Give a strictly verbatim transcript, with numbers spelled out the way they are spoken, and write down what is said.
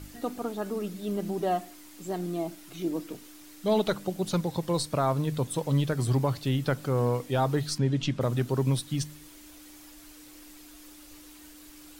to pro řadu lidí nebude země k životu. No ale tak pokud jsem pochopil správně to, co oni tak zhruba chtějí, tak já bych s největší pravděpodobností